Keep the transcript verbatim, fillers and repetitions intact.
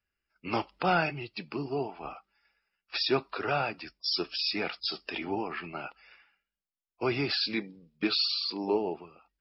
Но память былого все крадется в сердце тревожно. О, если б без слова